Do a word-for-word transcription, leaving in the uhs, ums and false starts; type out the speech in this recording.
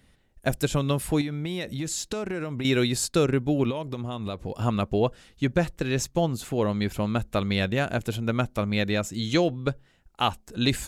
Eftersom de får ju mer, ju större de blir och ju större bolag de handlar på, hamnar på, ju bättre respons får de ju från metalmedia, eftersom det är metalmedias jobb att lyfta